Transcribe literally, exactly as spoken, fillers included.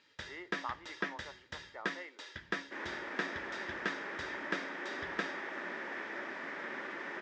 Et parmi les commentaires, je pense que c'était un mail.